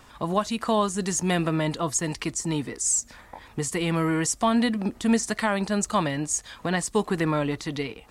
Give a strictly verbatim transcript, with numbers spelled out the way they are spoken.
of what he calls the dismemberment of Saint Kitts Nevis. Mister Amory responded to Mister Carrington's comments when I spoke with him earlier today.